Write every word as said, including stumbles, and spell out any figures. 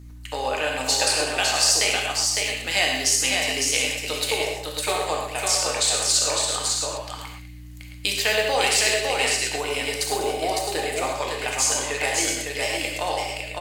Och Rönnångska skolorna har stängt med hänvisning till ett och två och två hållplats på Söderstadsgatan. I Trelleborg, Trelleborg går enligt två åter ifrån hållplatsen Högalin, Högalin A.